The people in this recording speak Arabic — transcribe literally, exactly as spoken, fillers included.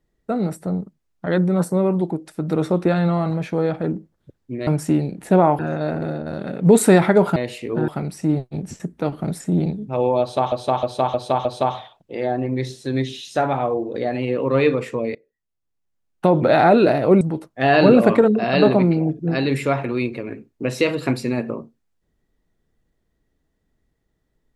استنى استنى، الحاجات دي اصلا انا برضو كنت في الدراسات يعني نوعا ما شويه حلو. ما- خمسين، سبعة وخمسين، آه بص هي حاجه ماشي قول. وخمسين، ستة وخمسين. هو صح صح صح صح صح، يعني مش مش سبعة و... يعني هي قريبة شوية. طب اقل، قول لي اظبط. أقل ولا فاكر اه ان أقل الرقم؟ بك... أقل بشوية حلوين كمان، بس هي في الخمسينات اه.